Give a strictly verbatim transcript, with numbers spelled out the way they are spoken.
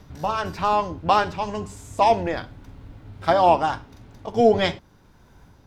บ้านช่องบ้านช่องต้องซ่อมเนี่ยใครออกอ่ะก็กูไง